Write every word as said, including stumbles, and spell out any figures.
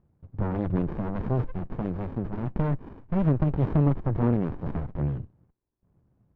bereavement services that transitions after. Hayden, thank you so much for joining us this afternoon.